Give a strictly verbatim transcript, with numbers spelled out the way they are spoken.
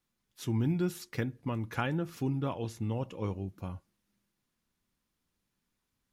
Zumindest kennt man keine Funde aus Nordeuropa.